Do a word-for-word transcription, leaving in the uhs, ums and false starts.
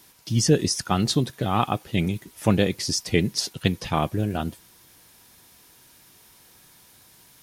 Dieser ist ganz und gar abhängig von der Existenz rentabler Landwirtschaft.